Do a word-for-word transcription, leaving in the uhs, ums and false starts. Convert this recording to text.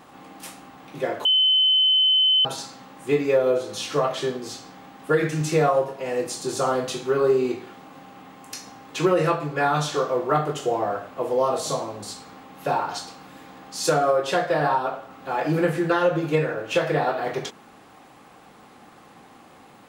You got videos, instructions, very detailed, and it's designed to really to really help you master a repertoire of a lot of songs fast. So check that out. Uh, even if you're not a beginner, check it out at Guitar